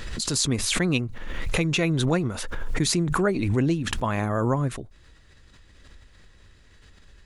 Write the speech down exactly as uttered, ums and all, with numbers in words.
To Smith's ringing came James Weymouth, who seemed greatly relieved by our arrival.